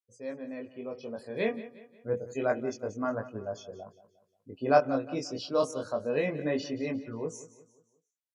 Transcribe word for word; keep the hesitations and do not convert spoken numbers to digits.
תסיים לנהל קהילות של אחרים, ותתחיל להקדיש את הזמן לקהילה שלה. בקהילת נרקיס יש שלושה עשר חברים, בני שבעים פלוס,